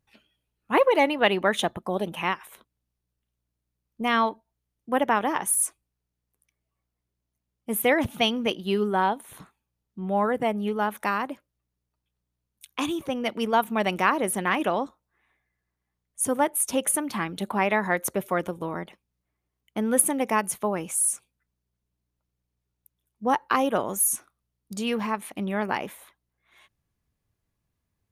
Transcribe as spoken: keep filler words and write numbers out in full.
Why would anybody worship a golden calf? Now, what about us? Is there a thing that you love more than you love God? Anything that we love more than God is an idol. So let's take some time to quiet our hearts before the Lord and listen to God's voice. What idols do you have in your life?